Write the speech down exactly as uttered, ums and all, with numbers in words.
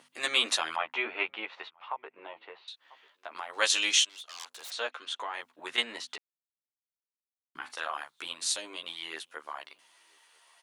In the meantime, I do here give this public notice that my resolutions are to circumscribe within this matter I have been so many years providing.